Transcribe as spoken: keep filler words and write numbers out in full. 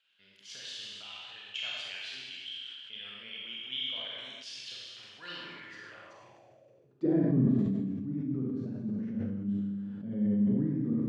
system that uh, Chelsea F C use. You know what I mean? We we got it. It's, it's a brilliant experience. Dead good teams, really good technical shows, um, really good